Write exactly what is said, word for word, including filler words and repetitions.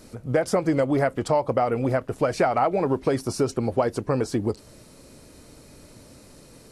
That's something that we have to talk about and we have to flesh out. I want to replace the system of white supremacy with